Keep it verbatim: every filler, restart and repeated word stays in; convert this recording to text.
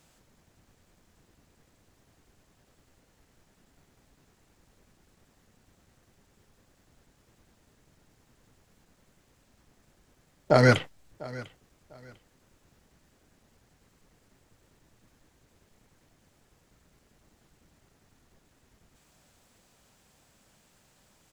A ver, a ver, a ver.